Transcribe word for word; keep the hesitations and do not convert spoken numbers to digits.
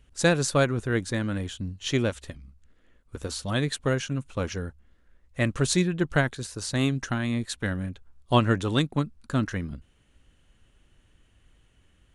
Satisfied with her examination, she left him, with a slight expression of pleasure, and proceeded to practice the same trying experiment on her delinquent countryman.